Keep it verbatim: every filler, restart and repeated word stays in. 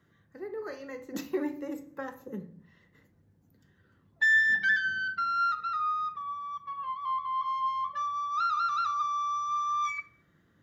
I don't know what you're meant to do with this button.